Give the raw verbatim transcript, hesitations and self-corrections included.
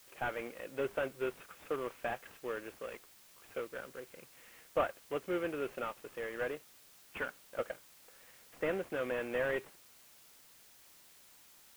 having those, those sort of effects were just like so groundbreaking. But let's move into the synopsis here. Are you ready? Sure. Okay. Stan the Snowman narrates